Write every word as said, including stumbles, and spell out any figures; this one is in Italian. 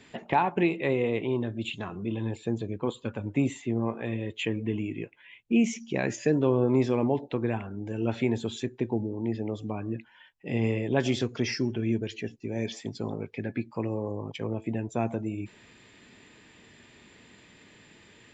Capri è inavvicinabile, nel senso che costa tantissimo e c'è il delirio. Ischia, essendo un'isola molto grande, alla fine sono sette comuni, se non sbaglio, e là ci sono cresciuto io per certi versi, insomma, perché da piccolo c'è una fidanzata di